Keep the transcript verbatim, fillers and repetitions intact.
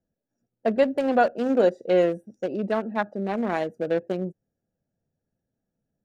A good thing about English is that you don't have to memorize whether things